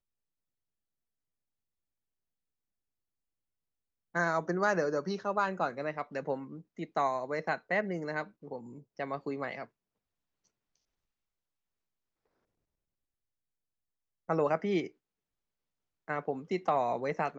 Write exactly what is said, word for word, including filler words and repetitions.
อ่าเอาเป็นว่าเดี๋ยวเดี๋ยวพี่เข้าบ้านก่อนกันนะครับเดี๋ยวผมติดต่อบริษัทแป๊บหนึ่งนะครับผมจะมาคุยใหม่ครับฮัลโหลครับพี่อ่าผมติดต่อบริษัท